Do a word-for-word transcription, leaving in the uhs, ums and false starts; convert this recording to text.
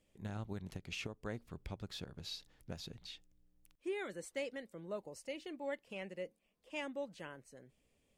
Now we're going to take a short break for a public service message. Here is a statement from local station board candidate Campbell Johnson.